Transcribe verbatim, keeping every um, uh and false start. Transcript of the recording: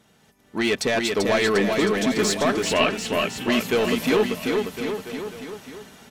Reattach the wire and loop to the spark plug. Refill the fuel.